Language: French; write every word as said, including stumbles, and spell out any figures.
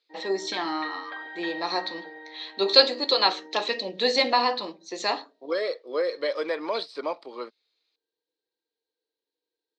On a fait aussi un, des marathons. Donc toi, du coup, tu as, as fait ton deuxième marathon, c'est ça? Ouais, ouais, ben honnêtement, justement, pour